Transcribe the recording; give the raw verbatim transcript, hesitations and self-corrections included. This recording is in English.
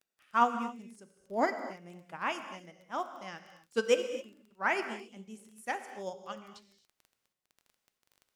how you can support them and guide them and help them so they can be thriving and be successful on your team.